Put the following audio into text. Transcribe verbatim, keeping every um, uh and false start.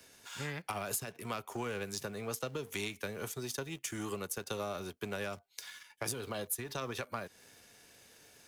Mhm. Aber es ist halt immer cool, wenn sich dann irgendwas da bewegt, dann öffnen sich da die Türen et cetera. Also ich bin da ja, ich weiß nicht, ob ich das mal erzählt habe, ich habe mal